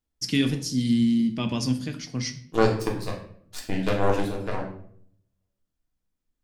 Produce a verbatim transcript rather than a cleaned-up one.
Parce qu'en fait, il... par rapport à son frère, je crois. Je... Ouais, c'est ça. Parce qu'il a mangé son frère.